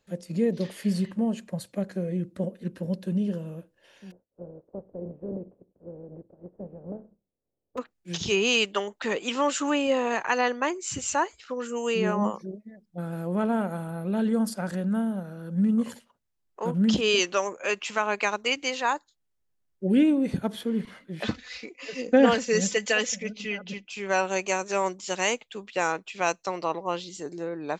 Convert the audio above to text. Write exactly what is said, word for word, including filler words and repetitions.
fatigués. Donc physiquement, je pense pas qu'ils pour- ils pourront tenir euh, euh, face à une jeune équipe euh, du Paris Saint-Germain. Je- Ok, donc euh, ils vont jouer euh, à l'Allemagne, c'est ça? Ils vont jouer Ils vont en... jouer euh, voilà, à l'Alliance Arena à Munich. À Ok, Munich. donc euh, tu vas regarder déjà? Oui, oui, absolument. Non, J'espère, c'est- c'est-à-dire j'espère que est-ce je que vais tu, regarder. tu, tu vas le regarder en direct ou bien tu vas attendre l'enregistre- le- la